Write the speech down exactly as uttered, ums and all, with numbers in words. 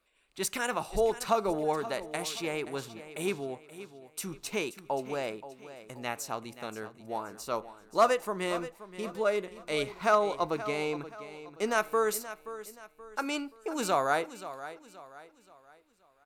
Just kind of a whole tug-of-war that S G A was able to take away, and that's how the Thunder won. So, love it from him. He played a hell of a game. In that first, I mean, it was all right.